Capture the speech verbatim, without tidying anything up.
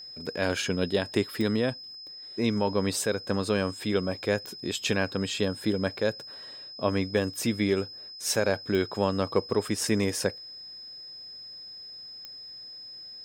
első nagy játékfilmje. Én magam is szerettem az olyan filmeket, és csináltam is ilyen filmeket, amikben civil szereplők vannak, a profi színészek.